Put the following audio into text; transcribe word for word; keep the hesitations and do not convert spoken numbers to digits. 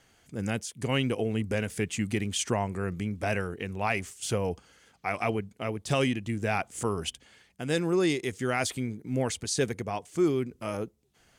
And that's going to only benefit you getting stronger and being better in life. So I, I would I would tell you to do that first. And then really, if you're asking more specific about food, uh,